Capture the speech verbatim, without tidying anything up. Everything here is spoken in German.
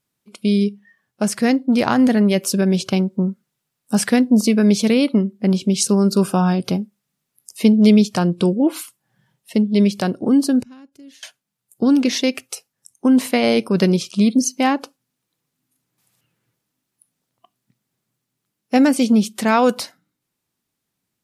wie, was könnten die anderen jetzt über mich denken? Was könnten sie über mich reden, wenn ich mich so und so verhalte? Finden die mich dann doof? Finden die mich dann unsympathisch, ungeschickt, unfähig oder nicht liebenswert? Wenn man sich nicht traut,